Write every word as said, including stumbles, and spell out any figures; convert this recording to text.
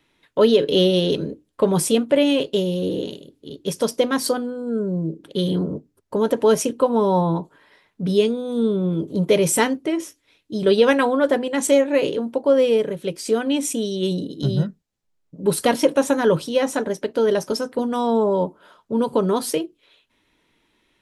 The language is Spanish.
Oye, eh, como siempre, eh, estos temas son, eh, ¿cómo te puedo decir? Como bien interesantes y lo llevan a uno también a hacer eh, un poco de reflexiones y, y Ujú. buscar ciertas analogías al respecto de las cosas que uno, uno conoce.